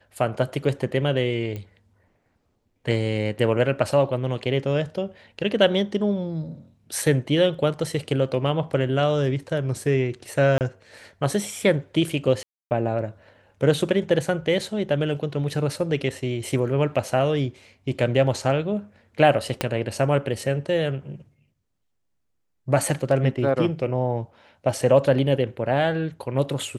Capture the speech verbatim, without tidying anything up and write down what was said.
Fantástico este tema de, de, de volver al pasado cuando uno quiere y todo esto. Creo que también tiene un sentido en cuanto si es que lo tomamos por el lado de vista, no sé, quizás, no sé si científico es la palabra, pero es súper interesante eso y también lo encuentro mucha razón de que si, si volvemos al pasado y, y cambiamos algo, claro, si es que regresamos al presente, mm, va a ser Sí, totalmente claro. distinto, ¿no? Va a ser otra línea temporal, con otros